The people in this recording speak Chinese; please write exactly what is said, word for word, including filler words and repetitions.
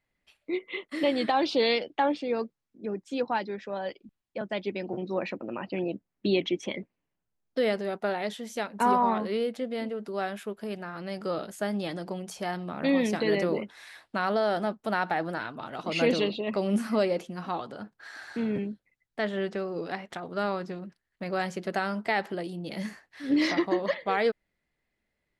那你当时当时有有计划，就是说要在这边工作什么的吗？就是你毕业之前。对呀，对呀，本来是想计划的，哦，因为这边就读完书可以拿那个三年的工签嘛，然后嗯，想着就对对对，拿了，那不拿白不拿嘛，然后那就是是是，工作也挺好的，嗯。但是就哎找不到就没关系，就当 gap 了一年，然后玩儿